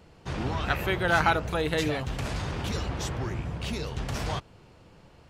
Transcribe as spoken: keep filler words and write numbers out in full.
I figured out how to play Halo. Killing spree. Kill.